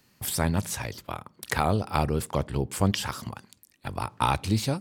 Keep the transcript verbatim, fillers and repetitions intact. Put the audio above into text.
seiner Zeit war. Karl Adolf Gottlob von Schachmann. Er war Adlicher